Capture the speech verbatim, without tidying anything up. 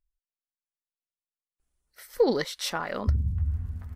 Foolish child.